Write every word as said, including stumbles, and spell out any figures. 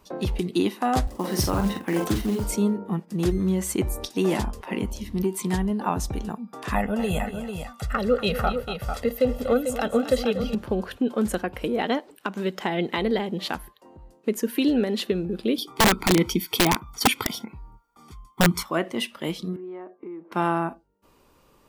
Ich bin Eva, Professorin für Palliativmedizin und neben mir sitzt Lea, Palliativmedizinerin in Ausbildung. Hallo Lea. Hallo, Lea. Hallo Eva. Hallo Eva. Wir befinden uns an unterschiedlichen Punkten unserer Karriere, aber wir teilen eine Leidenschaft, mit so vielen Menschen wie möglich über Palliative Care zu sprechen. Und heute sprechen wir über